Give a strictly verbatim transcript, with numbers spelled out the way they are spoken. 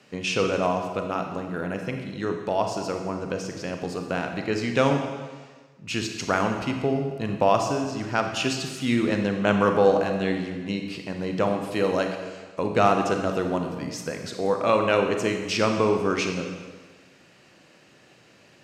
You can show that off, but not linger. And I think your bosses are one of the best examples of that, because you don't just drown people in bosses. You have just a few, and they're memorable, and they're unique, and they don't feel like, oh God, it's another one of these things. Or, oh no, it's a jumbo version of